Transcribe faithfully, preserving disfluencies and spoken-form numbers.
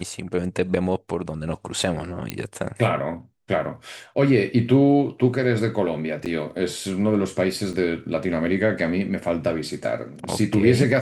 y simplemente vemos por dónde nos crucemos, ¿no? Y ya está. Claro, claro. Oye, y tú, tú que eres de Colombia, tío, es uno de los países de Latinoamérica que a mí me falta visitar. Si Ok. tuviese que